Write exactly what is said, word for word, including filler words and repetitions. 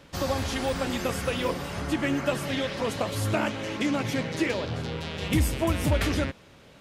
Что вам чего-то не достает, тебе не достает просто встать и начать делать. Использовать уже